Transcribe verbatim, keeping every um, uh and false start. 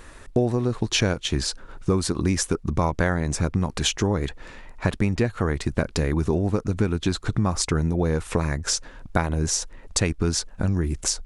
All the little churches, those at least that the barbarians had not destroyed, had been decorated that day with all that the villagers could muster in the way of flags, banners, tapers, and wreaths.